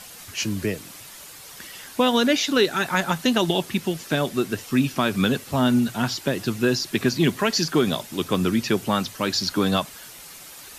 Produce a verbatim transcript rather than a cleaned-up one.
bin? Well, initially, I, I think a lot of people felt that the free five-minute plan aspect of this, because, you know, prices going up. Look, on the retail plans, prices going up.